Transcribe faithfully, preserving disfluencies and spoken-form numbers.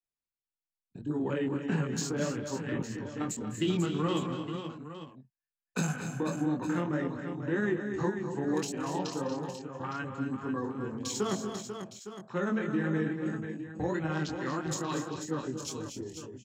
to do away with selling some demon rum, but will become a very potent force and also trying to promote women's suffrage. Clara McDermott organized the Arkansas Equal Suffrage Association.